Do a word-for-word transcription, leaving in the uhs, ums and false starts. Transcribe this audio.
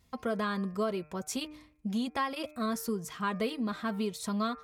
प्रदान गरेपछि गीताले आँसु झार्दै महावीरसँग